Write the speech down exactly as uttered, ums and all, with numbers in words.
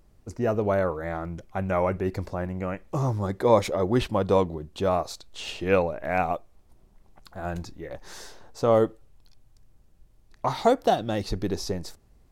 was the other way around, I know I'd be complaining, going, oh my gosh, I wish my dog would just chill out. And yeah, so I hope that makes a bit of sense.